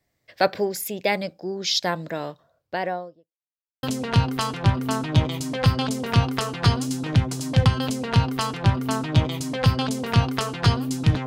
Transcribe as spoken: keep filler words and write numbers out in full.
و پوسیدن گوشتم را برای